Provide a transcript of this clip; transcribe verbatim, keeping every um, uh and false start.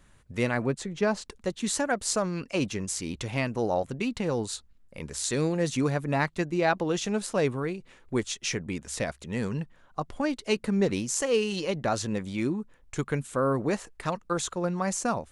then I would suggest that you set up some agency to handle all the details. And as soon as you have enacted the abolition of slavery, which should be this afternoon, appoint a committee, say a dozen of you, to confer with Count Erskine and myself.